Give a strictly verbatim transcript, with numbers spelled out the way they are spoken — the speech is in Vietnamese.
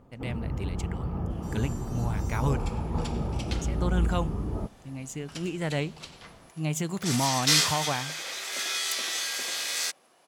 sẽ đem lại tỷ lệ chuyển đổi click mua hàng cao hơn, sẽ tốt hơn không? Thì ngày xưa cũng nghĩ ra đấy, thì ngày xưa cũng thử mò nhưng khó quá.